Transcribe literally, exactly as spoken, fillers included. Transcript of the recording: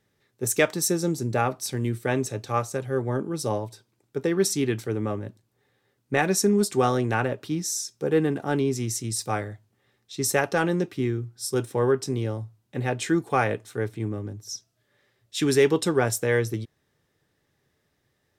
The skepticisms and doubts her new friends had tossed at her weren't resolved, but they receded for the moment. Madison was dwelling not at peace, but in an uneasy ceasefire. She sat down in the pew, slid forward to kneel, and had true quiet for a few moments. She was able to rest there as the